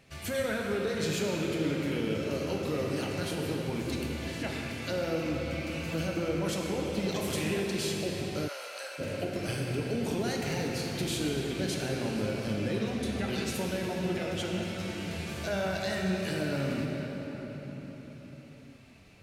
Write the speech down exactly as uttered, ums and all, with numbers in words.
Verder hebben we deze show natuurlijk uh, ook uh, ja, best wel veel politiek. Ja. Uh, we hebben Marcel Blok die afgestudeerd is op, uh, op de ongelijkheid tussen de Westeilanden en Nederland. Ja, de rest van Nederland moet ik eigenlijk zeggen. Uh, en... Uh,